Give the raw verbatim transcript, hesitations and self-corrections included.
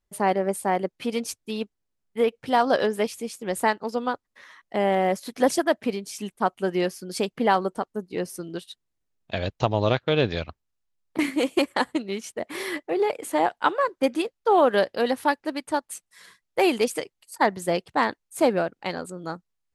vesaire vesaire pirinç deyip direkt pilavla özdeşleştirme. Sen o zaman e, sütlaça da pirinçli tatlı diyorsun. Şey pilavlı tatlı diyorsundur. Evet, tam olarak öyle diyorum. Yani işte öyle say- ama dediğin doğru. Öyle farklı bir tat değil de işte güzel bir zevk. Ben seviyorum en azından.